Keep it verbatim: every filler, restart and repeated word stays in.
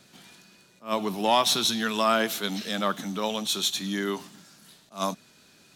uh, with losses in your life, and, and our condolences to you. Uh,